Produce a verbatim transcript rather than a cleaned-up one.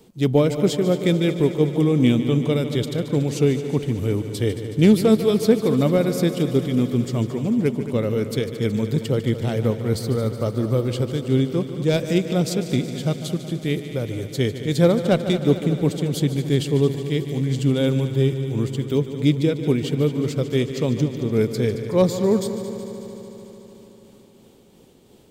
যে বয়স্ক সেবা কেন্দ্রের প্রকোপগুলো নিয়ন্ত্রণ করার চেষ্টা ক্রমশই কঠিন হয়ে উঠছে। নিউ সাউথ ওয়েলসে করোনা ভাইরাসের চোদ্দটি নতুন সংক্রমণ রেকর্ড করা হয়েছে। এর মধ্যে ছয়টি থাই রক রেস্তোরাঁর প্রাদুর্ভাবের সাথে জড়িত, যা এই ক্লাস্টারটি সাতষট্টিতে দাঁড়িয়েছে। এছাড়াও চারটি দক্ষিণ পশ্চিম সিডনিতে ষোলো থেকে উনিশ জুলাইয়ের মধ্যে অনুষ্ঠিত গির্জার পরিষেবাগুলোর সাথে সংযুক্ত রয়েছে। ক্রসরোডস